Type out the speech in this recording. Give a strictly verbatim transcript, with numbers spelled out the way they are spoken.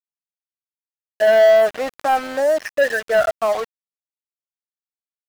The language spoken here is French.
Euh, récemment, je regarde, enfin,